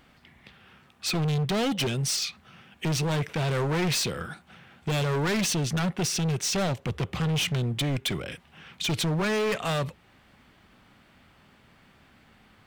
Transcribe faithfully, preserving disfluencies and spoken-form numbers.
So an indulgence is like that eraser that erases not the sin itself, but the punishment due to it. So it's a way of